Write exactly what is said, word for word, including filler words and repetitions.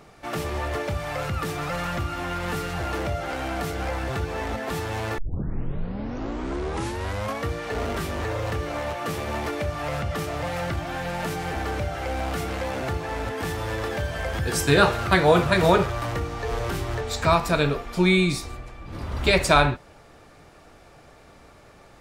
It's there. Hang on, hang on. Scattering, please. Get in.